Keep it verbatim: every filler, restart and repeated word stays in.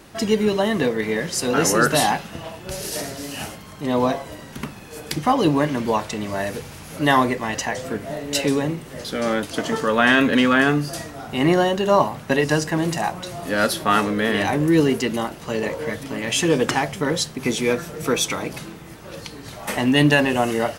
To give you a land over here, so this is that. You know what? You probably wouldn't have blocked anyway, but now I'll get my attack for two in. So uh, searching for a land, any land? Any land at all, but it does come in tapped. Yeah, that's fine with me. Yeah, I really did not play that correctly. I should have attacked first because you have first strike, and then done it on your